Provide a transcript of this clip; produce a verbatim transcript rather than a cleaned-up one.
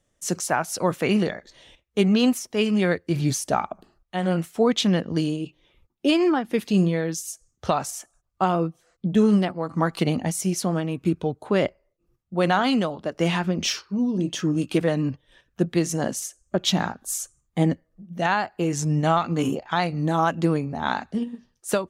success or failure. It means failure if you stop. And unfortunately, in my fifteen years plus of doing network marketing, I see so many people quit when I know that they haven't truly, truly given the business a chance. And that is not me. I'm not doing that. So